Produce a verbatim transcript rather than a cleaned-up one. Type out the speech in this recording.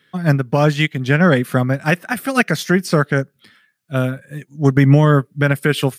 and the buzz you can generate from it. I, I feel like a street circuit uh, would be more beneficial